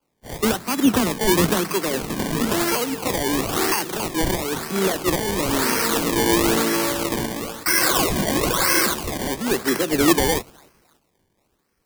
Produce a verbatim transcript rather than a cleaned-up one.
La fàbrica de polvos d'Alcover. Oi per oi, a Ràdio Reus, naturalment. Ràdio Reus, naturalment.